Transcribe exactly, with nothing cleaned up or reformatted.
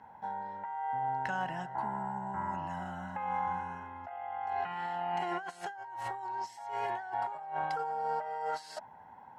Caracola, te vas a Alfonsina con tus